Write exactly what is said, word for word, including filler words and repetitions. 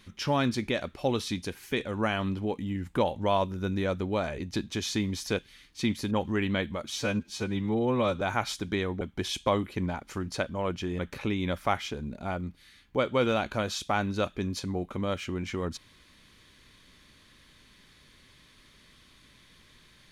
trying to get a policy to fit around what you've got rather than the other way, it just seems to seems to not really make much sense anymore. Like there has to be a, a bespoke in that through technology in a cleaner fashion. Um, whether that kind of spans up into more commercial insurance.